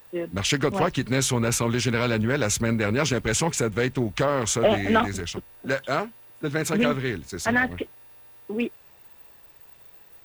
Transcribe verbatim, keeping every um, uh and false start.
Marché Godefroy ouais. qui tenait son assemblée générale annuelle la semaine dernière. J'ai l'impression que ça devait être au cœur, ça, euh, des, des échanges. Le, hein? C'était le vingt-cinq oui. avril, c'est ça? Oui. oui.